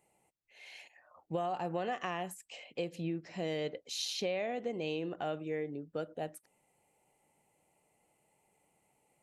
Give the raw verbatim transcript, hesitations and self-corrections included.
Well, I want to ask if you could share the name of your new book that's